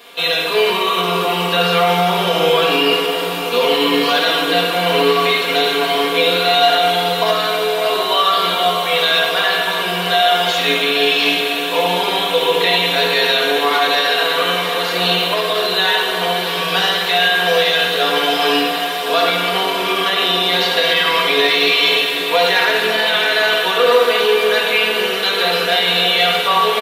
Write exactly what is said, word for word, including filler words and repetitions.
وجعلنا على قلوبهم أكنة أن يفقهوا